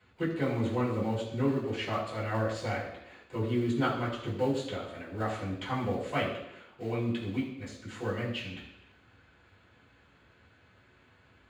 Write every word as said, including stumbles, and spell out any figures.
Whitcomb was one of the most notable shots on our side, though he was not much to boast of in a rough and tumble fight, owing to the weakness before mentioned.